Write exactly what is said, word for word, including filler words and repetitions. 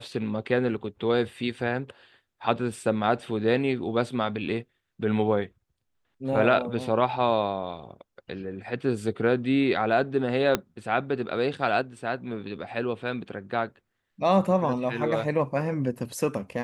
نفس المكان اللي كنت واقف فيه، فاهم؟ حاطط السماعات في وداني وبسمع بالايه، بالموبايل. اه فلا اه اه. بصراحة، ال- حتة الذكريات دي على قد ما هي ساعات بتبقى بايخة، على قد ساعات ما بتبقى حلوة، فاهم؟ بترجعك اه ذكريات طبعا، لو حاجة حلوة. حلوة فاهم بتبسطك يعني.